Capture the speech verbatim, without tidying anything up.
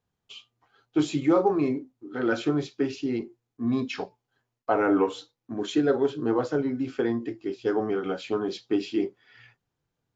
Entonces, si yo hago mi relación especie-nicho para los murciélagos, me va a salir diferente que si hago mi relación especie